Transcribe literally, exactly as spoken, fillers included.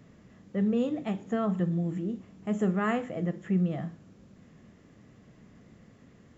The main actor of the movie has arrived at the premiere